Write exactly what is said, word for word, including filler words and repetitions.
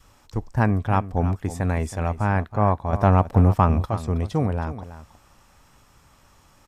ทุกท่านครับผมกฤษณัยสารพาดก็ขอต้อนรับคุณผู้ฟังเข้าสู่ในช่วงเวลา